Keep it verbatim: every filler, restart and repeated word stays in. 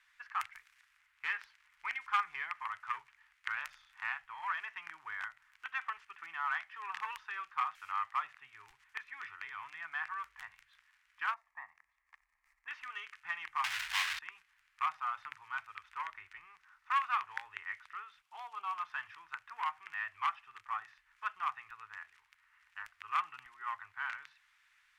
this country. Yes, when you come here for a coat, dress, hat, or anything you wear, the difference between our actual wholesale cost and our price to you is usually only a matter of pennies. Just pennies. This unique penny profit policy, plus our simple method of storekeeping, throws out all the extras, all the non-essentials that too often add much to the price, but nothing to the value. At the London, New York, and Paris,